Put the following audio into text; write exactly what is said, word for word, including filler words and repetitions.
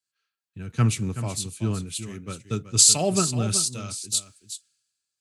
you know, it comes from the fossil fuel industry. But the, the solventless stuff, it's